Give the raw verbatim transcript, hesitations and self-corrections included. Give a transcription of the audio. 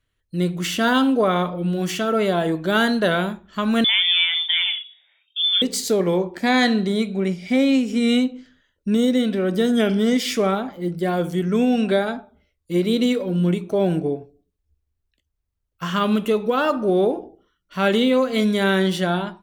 Nigushangwa omu sharo ya Uganda hamwe n'ekisoro kandi guri haihi n'eirindiro ry'enyamaishwa erya Virunga eriri omuri Congo. Aha mutwe gwagwo hariyo enyanja.